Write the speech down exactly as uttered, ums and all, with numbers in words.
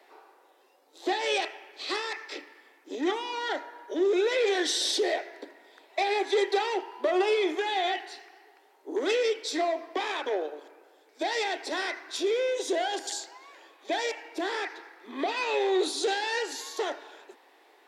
They attack your leadership. And if you don't believe that, read your Bible. They attacked Jesus. They attacked Moses.